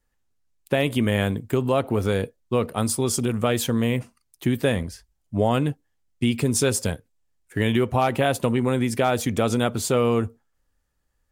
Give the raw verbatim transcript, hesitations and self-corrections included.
Thank you, man. Good luck with it. Look, unsolicited advice from me, two things. One, be consistent. If you're going to do a podcast, don't be one of these guys who does an episode,